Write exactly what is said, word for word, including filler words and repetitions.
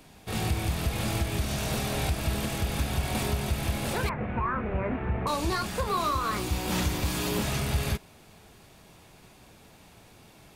Don't have a cow, man. Oh, now come on!